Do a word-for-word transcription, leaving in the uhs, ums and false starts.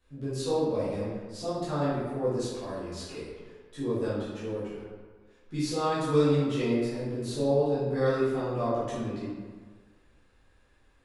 been sold by him some time before this party escaped, two of them to Georgia. Besides, William James had been sold and barely found opportunity